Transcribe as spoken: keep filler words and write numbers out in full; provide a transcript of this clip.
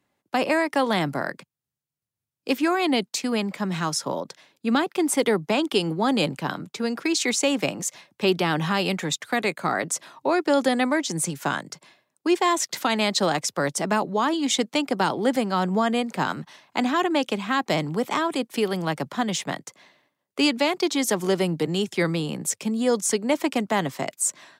by Erica Lamberg. If you're in a two-income household, you might consider banking one income to increase your savings, pay down high-interest credit cards, or build an emergency fund. We've asked financial experts about why you should think about living on one income and how to make it happen without it feeling like a punishment. The advantages of living beneath your means can yield significant benefits,